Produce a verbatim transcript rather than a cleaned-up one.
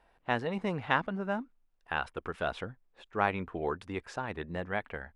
"Has anything happened to them?" asked the professor, striding towards the excited Ned Rector.